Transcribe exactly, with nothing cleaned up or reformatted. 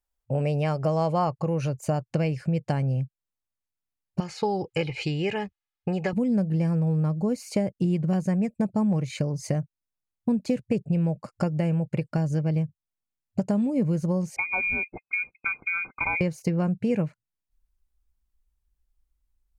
У меня голова кружится от твоих метаний». Посол Эльфиира недовольно глянул на гостя и едва заметно поморщился. Он терпеть не мог, когда ему приказывали. Потому и вызвался в королевстве вампиров